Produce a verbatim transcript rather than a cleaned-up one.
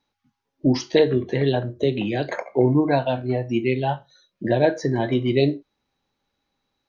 Uste dute lantegiak onuragarriak direla garatzen ari diren